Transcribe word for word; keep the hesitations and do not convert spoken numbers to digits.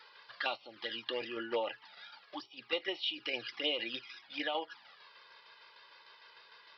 acasă în teritoriul lor. Usipetes și Tencteri erau